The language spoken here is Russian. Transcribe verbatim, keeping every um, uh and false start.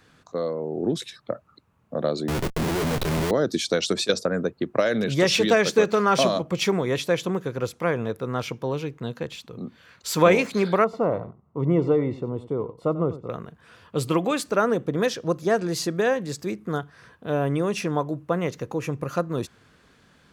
У русских так. Разве это не бывает? Ты считаешь, что все остальные такие правильные? Что я считаю, что такой... это наше... А. Почему? Я считаю, что мы как раз правильные. Это наше положительное качество. Своих вот. Не бросаем, вне зависимости от, с одной стороны. С другой стороны, понимаешь, вот я для себя действительно э, не очень могу понять, как, в общем, проходной...